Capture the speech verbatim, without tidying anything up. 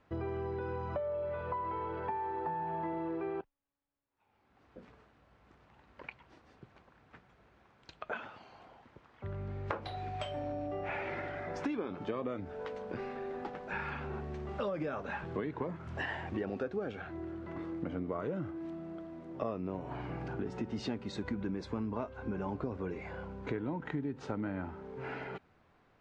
Steven! Jordan. Regarde. Oui, quoi? Bien mon tatouage. Mais je ne vois rien. Oh non. L'esthéticien qui s'occupe de mes soins de bras me l'a encore volé. Quel enculé de sa mère.